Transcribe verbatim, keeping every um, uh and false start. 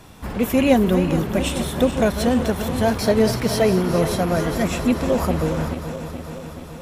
Референдум был, почти сто процентов за Советский Союз голосовали, значит, неплохо было.